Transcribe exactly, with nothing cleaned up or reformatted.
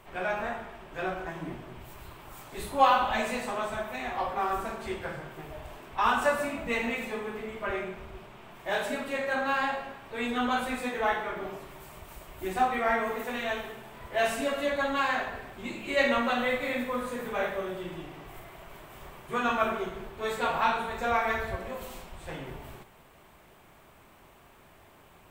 गलत है? गलत नहीं है। इसको आप ऐसे समझ सकते हैं, अपना आंसर चेक कर सकते हैं। आंसर शीट देखने की जरूरत ही नहीं पड़ेगी। एलसीएम चेक करना है तो इन नंबर से इसे डिवाइड कर दो, ये सब डिवाइड होते चले जाएंगे। एचसीएफ चेक करना है, ये नंबर लेके इनको इससे डिवाइड करो जी जी जो नंबर की, तो इसका भाग उसमें चला गया तो समझो सही है।